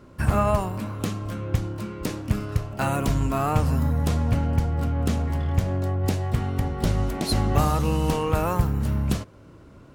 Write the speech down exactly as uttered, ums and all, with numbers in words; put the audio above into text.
Oh, I don't bother. It's a bottle